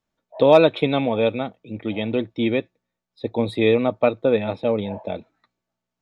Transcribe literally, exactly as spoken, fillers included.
Toda la China moderna, incluyendo el Tíbet, se considera una parte de Asia Oriental.